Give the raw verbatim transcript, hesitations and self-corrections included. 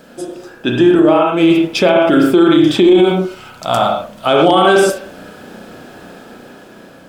The Deuteronomy chapter thirty-two. Uh, I want us